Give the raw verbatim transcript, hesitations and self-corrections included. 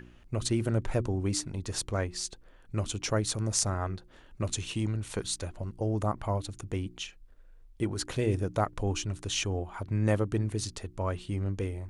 Not even a pebble recently displaced, not a trace on the sand, not a human footstep on all that part of the beach. It was clear that that portion of the shore had never been visited by a human being.